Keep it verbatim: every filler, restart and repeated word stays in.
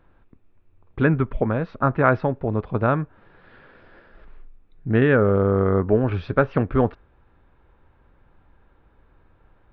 pleine de promesses, intéressante pour Notre-Dame. Mais euh, bon, je ne sais pas si on peut en